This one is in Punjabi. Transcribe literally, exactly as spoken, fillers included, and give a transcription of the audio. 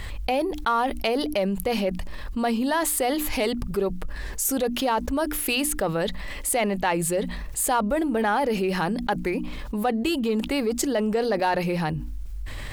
ਐਨ ਆਰ ਐਲ ਐਮ ਤਹਿਤ ਮਹਿਲਾ self help group ਸੁਰੱਖਿਆਤਮਕ face cover, sanitiser, ਸਾਬਣ ਬਣਾ ਰਹੇ ਹਨ ਅਤੇ ਵੱਡੀ ਗਿਣਤੀ ਵਿੱਚ ਲੰਗਰ ਲਗਾ ਰਹੇ ਹਨ।